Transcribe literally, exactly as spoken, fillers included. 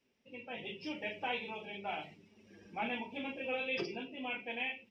ಹೆಚ್ಚು ಡೆತ್ ಆಗಿರೋದ್ರಿಂದ ಮಾನ್ಯ ಮುಖ್ಯಮಂತ್ರಿಗಳಲ್ಲಿ ವಿನಂತಿ ಮಾಡ್ತೇನೆ,